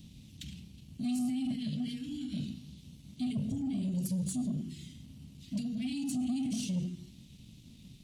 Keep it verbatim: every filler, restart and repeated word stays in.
We say that Oyama Ilipune was a tool, the way to leadership.